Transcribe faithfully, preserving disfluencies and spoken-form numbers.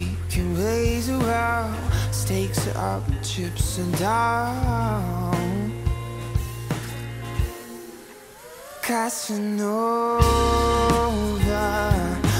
Can blaze a well, stakes are up, chips are down. Casanova.